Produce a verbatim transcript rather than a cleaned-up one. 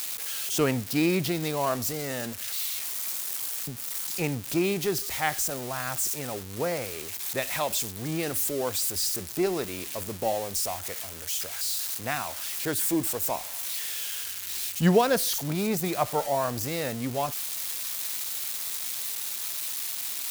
So engaging the arms in engages pecs and lats in a way that helps reinforce the stability of the ball and socket under stress. Now, here's food for thought. You want to squeeze the upper arms in. You want